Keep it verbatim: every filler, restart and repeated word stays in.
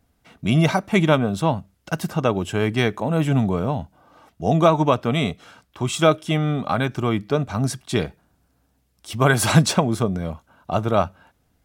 미니 핫팩이라면서 따뜻하다고 저에게 꺼내주는 거예요. 뭔가 하고 봤더니 도시락김 안에 들어있던 방습제. 기발해서 한참 웃었네요. 아들아,